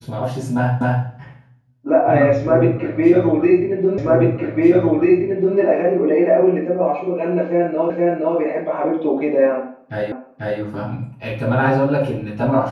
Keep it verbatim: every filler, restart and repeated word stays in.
بس ما اعرفش اسمها. لا هي اسمها بيت كبير، ودي دي من ضمن اسمها بيت كبير، ودي دي من ضمن الاغاني القليله قوي اللي تامر عاشور غنى فيها ان هو فيها ان هو بيحب حبيبته وكده يعني. ايوه ايوه فاهم. آه، كمان عايز اقول لك ان تامر